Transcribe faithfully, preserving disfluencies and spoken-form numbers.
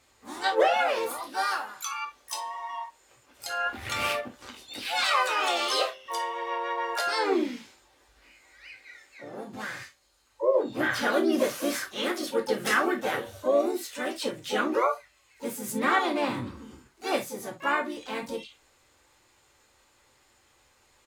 Where is the... Hey! Mm. You're telling me that this ant is what devoured that whole stretch of jungle? This is not an ant. This is a Barbie antic